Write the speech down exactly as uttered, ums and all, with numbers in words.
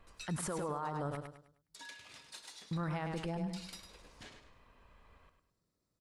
And so will I love Merhand again.